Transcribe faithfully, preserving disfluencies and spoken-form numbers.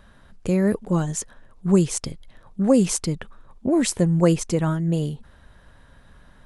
There it was, wasted, wasted, worse than wasted on me.